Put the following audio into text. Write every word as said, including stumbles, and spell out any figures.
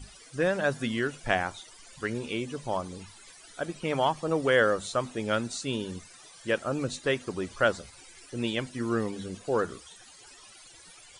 Then, as the years passed, bringing age upon me, I became often aware of something unseen, yet unmistakably present, in the empty rooms and corridors.